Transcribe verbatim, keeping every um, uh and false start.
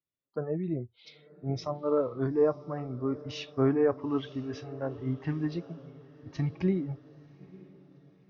da ne bileyim insanlara öyle yapmayın, bu iş böyle yapılır gibisinden eğitebilecek yetenekli